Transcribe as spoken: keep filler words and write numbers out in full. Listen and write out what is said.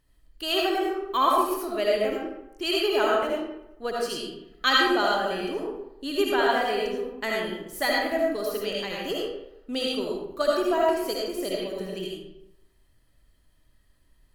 కేవలం ఆఫీసుకు వెళ్ళటం, తిరిగి రావటం, వచ్చి అది బాగాలేదు, ఇది బాగాలేదు అని సనగడం కోసమే అయితే మీకు కొద్దిపాటి శక్తి సరిపోతుంది.